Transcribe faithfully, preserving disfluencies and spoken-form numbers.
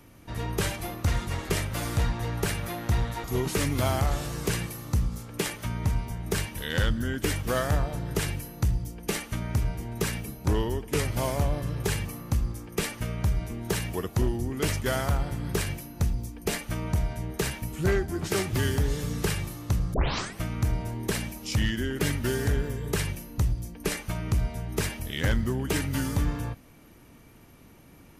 Close some lies and made you cry, broke your heart. What a foolish guy. Played with your head, cheated in bed, and though you knew